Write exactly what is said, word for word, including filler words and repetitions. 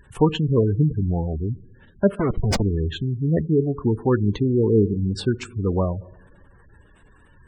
Fortune tellers hinted, moreover, that for a consideration he might be able to afford material aid in the search for the well.